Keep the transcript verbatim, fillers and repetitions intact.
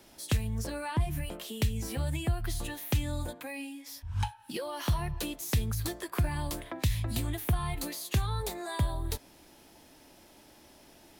Strings are ivory keys, you're the orchestra, feel the breeze. Your heartbeat syncs with the crowd, unified we're strong and loud.